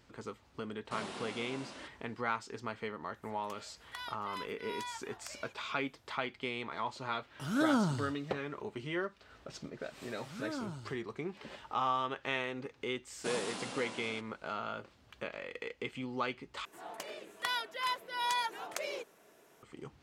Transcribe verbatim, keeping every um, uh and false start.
because of limited time to play games, and Brass is my favorite Martin Wallace. Um, it, it's it's a tight, tight game. I also have ah. Brass Birmingham over here. Let's make that, you know, ah. nice and pretty looking. Um, and it's uh, it's a great game. Uh, if you like... No justice! No peace! For you.